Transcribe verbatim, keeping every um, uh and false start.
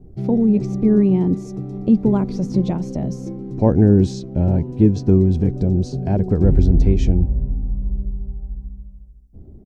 fully experience equal access to justice. Partners uh, gives those victims adequate representation.